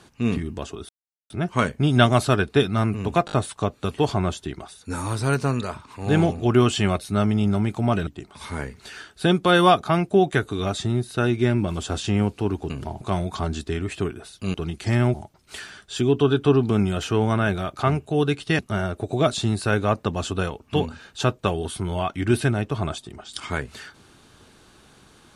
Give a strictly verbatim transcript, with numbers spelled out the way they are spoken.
っていう場所ですね、うんはい、に流されてなんとか助かったと話しています、うん、流されたんだ。でもご両親は津波に飲み込まれています、はい、先輩は観光客が震災現場の写真を撮ることの感を感じている一人です、うん、本当に嫌悪感。仕事で撮る分にはしょうがないが観光できて、えー、ここが震災があった場所だよと、うん、シャッターを押すのは許せないと話していました、はい